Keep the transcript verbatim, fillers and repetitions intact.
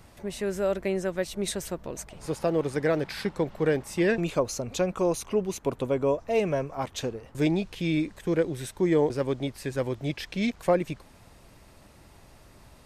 Musimy się zorganizować Mistrzostwa Polskie. Zostaną rozegrane trzy konkurencje. Michał Sanczenko z klubu sportowego A M M Archery. Wyniki, które uzyskują zawodnicy, zawodniczki, kwalifikują